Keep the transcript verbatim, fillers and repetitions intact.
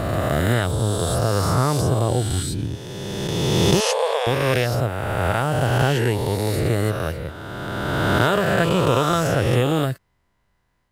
Sám sa opustí. Otvoria sa prázdnej pozemské neplate. Národ takýto rovná sa telu, na